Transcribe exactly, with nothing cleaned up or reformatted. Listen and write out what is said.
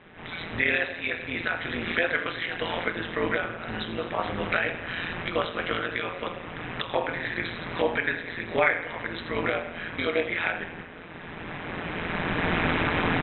The L S T F P is actually better positioned to offer this program at as soon as possible time because majority of what the competencies competencies required to offer this program, we already have it.